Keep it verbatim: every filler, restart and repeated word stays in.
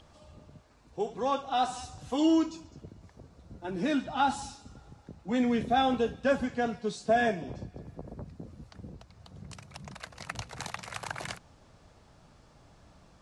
who brought us food and held us when we found it difficult to stand.